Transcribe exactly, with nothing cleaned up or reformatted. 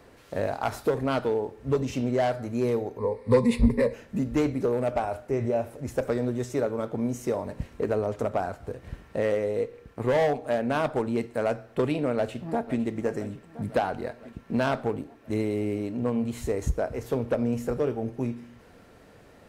eh, ha stornato dodici miliardi di euro, dodici miliardi di debito da una parte, li, ha, li sta facendo gestire ad una commissione e dall'altra parte. Eh, Roma, eh, Napoli è la, Torino è la città più indebitata d'Italia, Napoli eh, non dissesta e sono un amministratore con cui